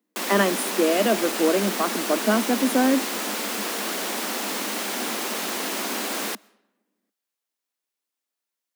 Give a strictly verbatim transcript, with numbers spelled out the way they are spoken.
and I'm scared of recording a fucking podcast episode.